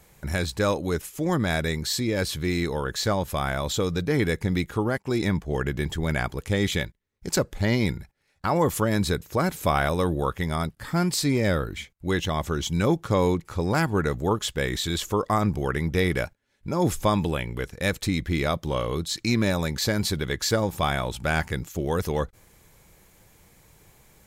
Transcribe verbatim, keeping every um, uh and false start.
and has dealt with formatting C S V or Excel files so the data can be correctly imported into an application. It's a pain. Our friends at Flatfile are working on Concierge, which offers no-code collaborative workspaces for onboarding data. No fumbling with F T P uploads, emailing sensitive Excel files back and forth, or